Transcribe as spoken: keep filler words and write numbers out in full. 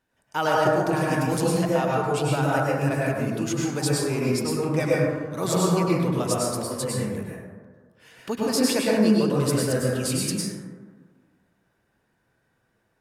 Ale pokud rádi tvoříte a používáte interaktivní tušku ve spojení s notebookem, rozhodně tuto vlastnost oceníte. Pojďme si však nyní odmyslet set tisíc